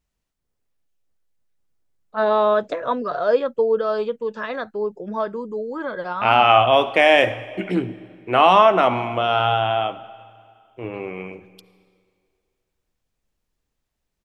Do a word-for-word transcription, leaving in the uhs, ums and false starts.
Ờ, chắc ông gợi ý cho tôi đi, chứ tôi thấy là tôi cũng hơi đuối đuối rồi đó. À, ok. Nó nằm à, ừm,